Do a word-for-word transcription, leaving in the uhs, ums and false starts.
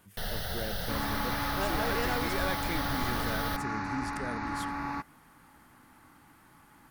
of grad testing. But uh, see, I, I, and I was, yeah, that can't be his attitude. He's got to be.